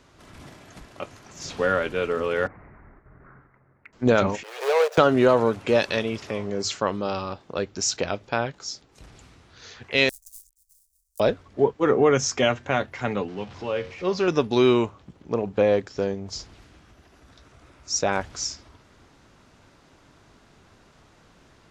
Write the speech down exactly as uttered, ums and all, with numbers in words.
I swear I did earlier. No. The only time you ever get anything is from, uh, like, the scav packs. And... What? What, what, what does scav pack kind of look like? Those are the blue little bag things. Sacks.